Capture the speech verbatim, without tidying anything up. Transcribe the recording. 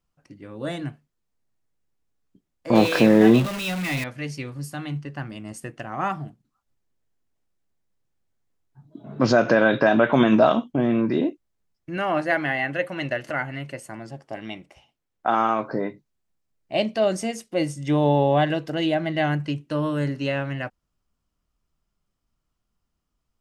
Y yo, bueno, Ok. eh, un amigo mío me había ofrecido justamente también este trabajo. O sea, ¿te, te han recomendado en día? No, o sea, me habían recomendado el trabajo en el que estamos actualmente. Ah, ok. Entonces, pues yo al otro día me levanté y todo el día me la